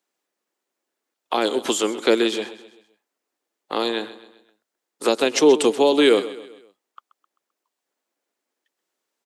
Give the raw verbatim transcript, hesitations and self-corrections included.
Aynen, upuzun bir kaleci. Aynen. Zaten çoğu topu alıyor.